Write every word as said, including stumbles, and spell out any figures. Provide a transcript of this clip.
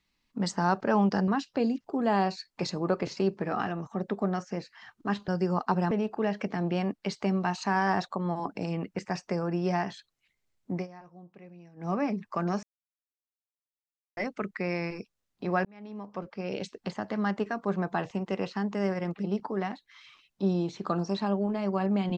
Me estaba preguntando, ¿más películas? Que seguro que sí, pero a lo mejor tú conoces más, no digo, ¿habrá películas que también estén basadas como en estas teorías de algún premio Nobel? ¿Conoces? ¿Eh? Porque igual me animo porque est- esta temática pues me parece interesante de ver en películas y si conoces alguna igual me animo.